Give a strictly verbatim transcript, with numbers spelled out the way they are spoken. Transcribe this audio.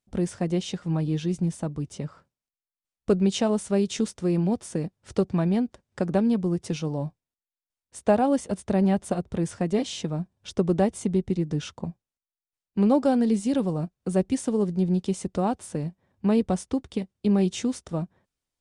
происходящих в моей жизни событиях. Подмечала свои чувства и эмоции в тот момент, когда мне было тяжело. Старалась отстраняться от происходящего, чтобы дать себе передышку. Много анализировала, записывала в дневнике ситуации, мои поступки и мои чувства,